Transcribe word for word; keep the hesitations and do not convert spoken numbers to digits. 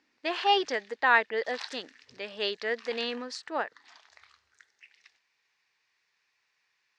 They hated the title of king. They hated the name of Stuart.